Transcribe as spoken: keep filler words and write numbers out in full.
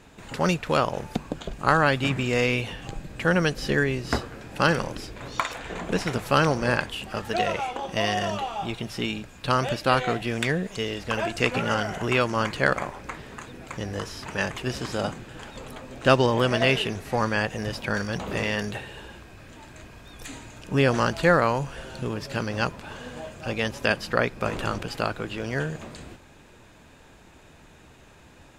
twenty twelve R I D B A Tournament Series Finals. This is the final match of the day, and you can see Tom Pistacco Junior is going to be taking on Leo Montero in this match. This is a double elimination format in this tournament, and Leo Montero, who is coming up against that strike by Tom Pistacco Junior